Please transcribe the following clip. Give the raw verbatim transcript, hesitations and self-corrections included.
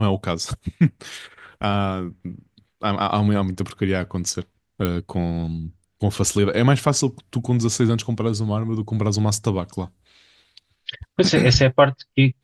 não é o caso. Há, há, há, muita porcaria a acontecer uh, com, com facilidade. É mais fácil tu com dezasseis anos comprares uma arma do que comprares um maço de tabaco lá. Pois é, essa é a parte que,